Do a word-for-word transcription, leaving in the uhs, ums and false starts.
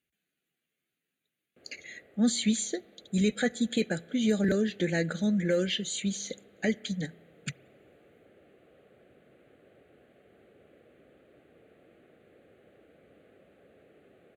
En Suisse, il est pratiqué par plusieurs loges de la Grande Loge suisse Alpina.